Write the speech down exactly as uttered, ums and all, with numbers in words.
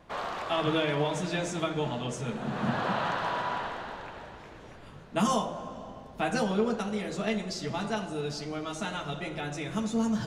啊，不对，王世坚示范过好多次。然后，反正我就问当地人说：“哎，你们喜欢这样子的行为吗？塞纳河变干净？”他们说他们很